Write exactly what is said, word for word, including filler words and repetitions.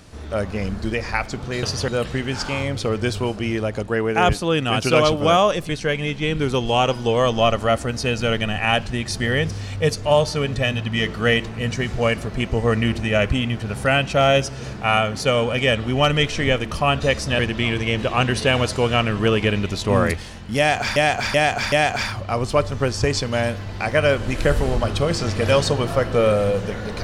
Uh, game, do they have to play the previous games, or this will be like a great way to absolutely not. So uh, well, if it's a Dragon Age game, there's a lot of lore, a lot of references that are going to add to the experience. It's also intended to be a great entry point for people who are new to the I P, new to the franchise. Uh, so again, we want to make sure you have the context and everything at the beginning of the game to understand what's going on and really get into the story. Yeah, yeah, yeah, yeah. I was watching the presentation, man. I gotta be careful with my choices because they also affect the, the, the